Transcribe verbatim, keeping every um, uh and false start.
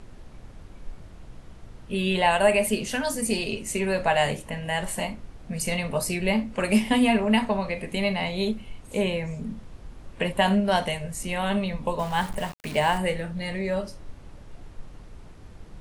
Y la verdad que sí, yo no sé si sirve para distenderse, Misión Imposible, porque hay algunas como que te tienen ahí eh, prestando atención y un poco más transpiradas de los nervios.